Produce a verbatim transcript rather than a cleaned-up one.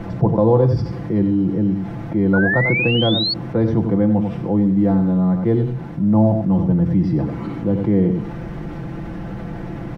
exportadores, el, el que el aguacate tenga el precio que vemos hoy en día en el anaquel no nos beneficia, ya que